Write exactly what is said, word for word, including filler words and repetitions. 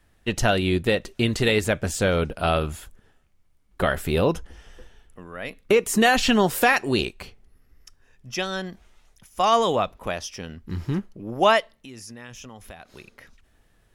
to tell you that in today's episode of Garfield, right, it's National Fat Week. John, follow-up question. Mm-hmm. What is National Fat Week?